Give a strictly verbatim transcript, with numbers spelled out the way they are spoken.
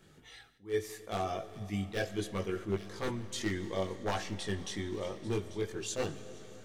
with uh, the death of his mother, who had come to uh, Washington to uh, live with her son.